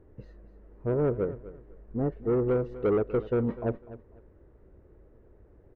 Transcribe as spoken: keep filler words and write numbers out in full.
However, Knife reveals the location of